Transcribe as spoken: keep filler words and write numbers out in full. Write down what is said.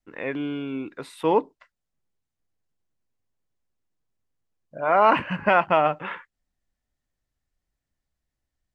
ال... الصوت. آه.